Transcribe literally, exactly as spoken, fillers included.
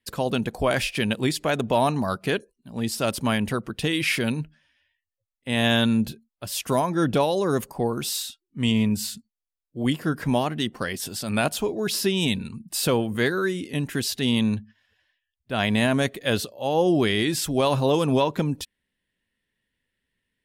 It's called into question, at least by the bond market. At least that's my interpretation. And a stronger dollar, of course, means weaker commodity prices, and that's what we're seeing. So very interesting dynamic as always. Well, hello and welcome to